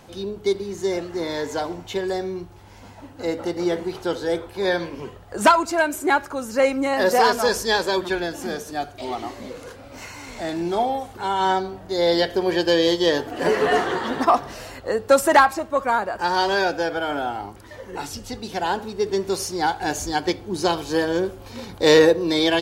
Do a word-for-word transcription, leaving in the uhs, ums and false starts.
Tím tedy za účelem, tedy jak bych to řekl... Za účelem sňatku zřejmě, že se, ano. Se sňa, za účelem sňatku, ano. No a jak to můžete vědět? No, to se dá předpokládat. Aha, no jo, to je pravda, no. A sice bych rád, víte, tento sňa, sňatek uzavřel eh, nejraději